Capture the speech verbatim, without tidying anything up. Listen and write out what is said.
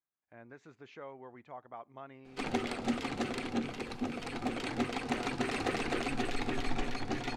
And this is the show where we talk about money.